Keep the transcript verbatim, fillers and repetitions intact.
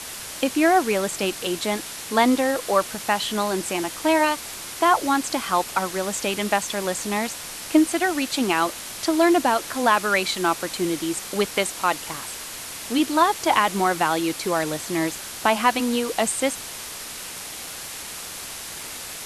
If you're a real estate agent, lender, or professional in Santa Clara that wants to help our real estate investor listeners, consider reaching out to learn about collaboration opportunities with this podcast. We'd love to add more value to our listeners by having you assist